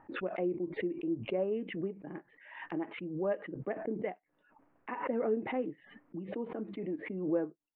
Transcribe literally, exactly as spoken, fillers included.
were able to engage with that and actually work to the breadth and depth at their own pace. We saw some students who were